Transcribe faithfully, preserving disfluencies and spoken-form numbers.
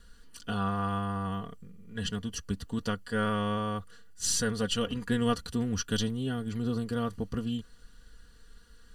a než na tu třpytku, tak a, jsem začal inklinovat k tomu muškaření a když mi to tenkrát poprvé